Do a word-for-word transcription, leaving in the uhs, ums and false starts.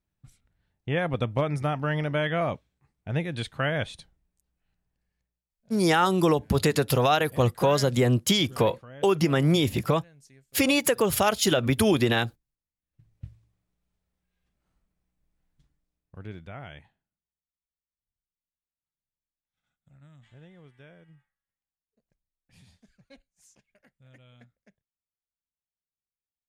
Yeah, but the button's not bringing it back up. I think it just crashed. In ogni angolo potete trovare qualcosa di antico o di magnifico. Finite col farci l'abitudine. Or did it die? I don't know. I think it was dead. that, uh...